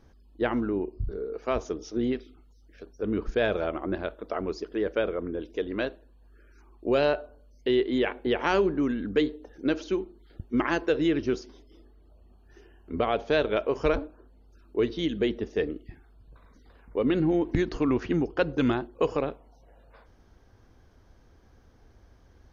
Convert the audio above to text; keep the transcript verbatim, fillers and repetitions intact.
يعملوا فاصل صغير يسموه فارغة، معناها قطعة موسيقية فارغة من الكلمات، ويعاودوا البيت نفسه مع تغيير جزئي، بعد فارغة أخرى ويجي البيت الثاني، ومنه يدخل في مقدمة أخرى